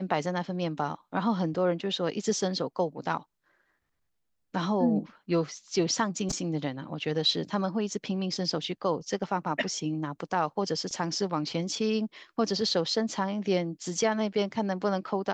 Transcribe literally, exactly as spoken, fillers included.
摆在那份面包，然后很多人就说一直伸手够不到。然后有有上进心的人啊，我觉得是他们会一直拼命伸手去够，这个方法不行拿不到，或者是尝试往前倾，或者是手伸长一点，指甲那边看能不能抠到，